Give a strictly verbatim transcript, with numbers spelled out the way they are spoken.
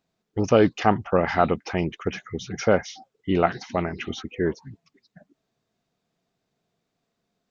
Although Campra had obtained critical success, he lacked financial security.